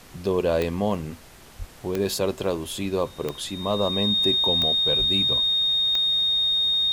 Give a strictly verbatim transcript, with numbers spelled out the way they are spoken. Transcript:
Doraemon puede ser traducido aproximadamente como perdido.